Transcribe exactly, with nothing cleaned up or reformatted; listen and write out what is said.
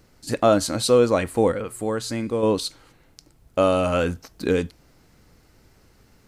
Uh, so, so it's like four, four singles. Uh, uh